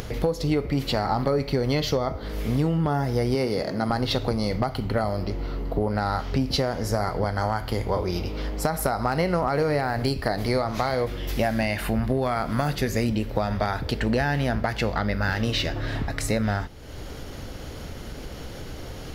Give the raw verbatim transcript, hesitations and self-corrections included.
Post hiyo picha ambayo ikionyeshwa nyuma ya yeye, na maanisha kwenye background kuna picha za wanawake wawili. Sasa maneno aliyoyaandika ndiyo ambayo yamefumbua macho zaidi kwamba kitu gani ambacho amemaanisha akisema